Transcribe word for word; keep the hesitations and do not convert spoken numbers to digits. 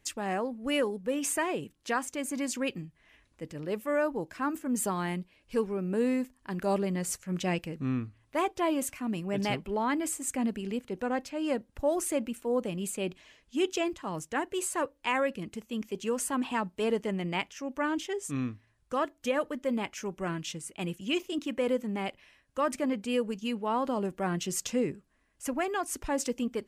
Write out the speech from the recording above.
Israel will be saved, just as it is written. The deliverer will come from Zion. He'll remove ungodliness from Jacob. Mm. That day is coming when it's that a- blindness is going to be lifted. But I tell you, Paul said before then, he said, you Gentiles, don't be so arrogant to think that you're somehow better than the natural branches. Mm. God dealt with the natural branches. And if you think you're better than that, God's going to deal with you wild olive branches too. So we're not supposed to think that